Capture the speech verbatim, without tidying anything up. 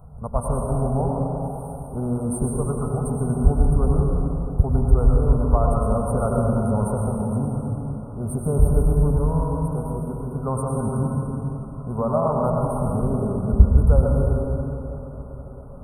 On a passé un bon moment et c'est vrai que le compte c'était le premier tournée, le premier tournée, on est parti c'est la télévision en chef de vie. Et c'était un fierté pour nous, c'était un fierté pour l'ensemble du groupe. Et voilà, on a décidé de tout détailler.